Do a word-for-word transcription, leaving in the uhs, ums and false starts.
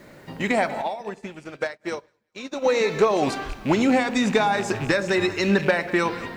You can have all receivers in the backfield. Either way it goes, when you have these guys designated in the backfield,